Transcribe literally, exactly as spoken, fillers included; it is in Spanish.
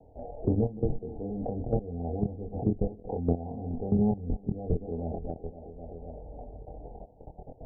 Su nombre se puede encontrar en algunos escritos como Antonio Mejía de Tobar.